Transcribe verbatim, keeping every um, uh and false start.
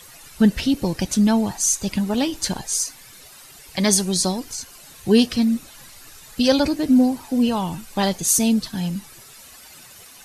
When people get to know us, they can relate to us. And as a result, we can be a little bit more who we are, while at the same time